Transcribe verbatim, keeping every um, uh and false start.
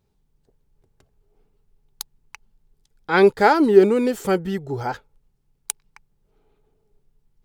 Ankaa mmienu ne fa bi gu ha.